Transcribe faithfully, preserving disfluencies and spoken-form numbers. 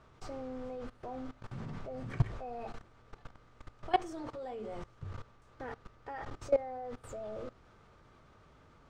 vão é, Wat is een geleden? Ah, ah,